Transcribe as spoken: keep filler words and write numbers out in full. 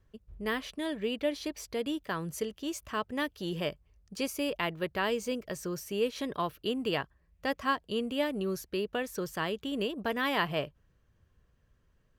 National readership study council की स्थापना की है, जिसे एडवर्टाइजिंग एसोसिएशन ऑफ़ इंडिया तथा इंडिया न्यूज़पेपर सोसाइटी ने बनाया है।